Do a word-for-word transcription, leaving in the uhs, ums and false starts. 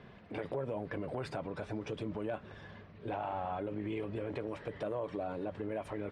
Recuerdo, aunque me cuesta, porque hace mucho tiempo ya, la, lo viví obviamente como espectador, la, la primera Final